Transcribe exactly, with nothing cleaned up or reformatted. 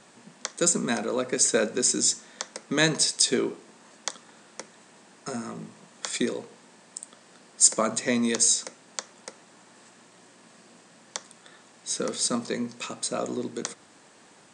It doesn't matter. Like I said, this is meant to um, feel spontaneous. So if something pops out a little bit